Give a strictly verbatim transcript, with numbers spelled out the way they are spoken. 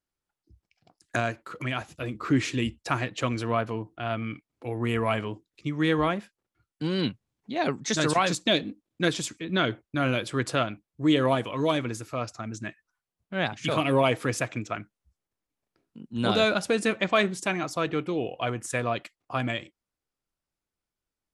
Uh, I mean, I, th- I think crucially, Ta Chong's arrival um, or re-arrival. Can you re-arrive? Mm. Yeah, just no, arrive. Just, no, no, it's just no, no, no. It's a return. Re-arrival. Arrival is the first time, isn't it? Yeah, sure. You can't arrive for a second time. No. Although I suppose if, if I was standing outside your door, I would say like, "Hi, mate."